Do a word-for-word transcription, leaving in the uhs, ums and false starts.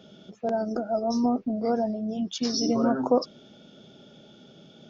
mafaranga habamo ingorane nyinshi zirimo ko